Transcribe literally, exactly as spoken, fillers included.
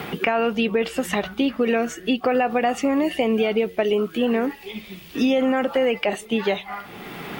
publicado diversos artículos y colaboraciones en Diario Palentino y El Norte de Castilla.